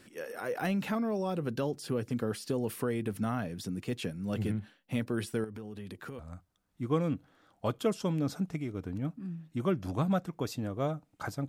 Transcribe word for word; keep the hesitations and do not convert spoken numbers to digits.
I, I encounter a lot of adults who I think are still afraid of knives in the kitchen. Like mm-hmm. it hampers their ability to cook. 아, 이거는 어쩔 수 없는 선택이거든요. 음. 이걸 누가 맡을 것이냐가 가장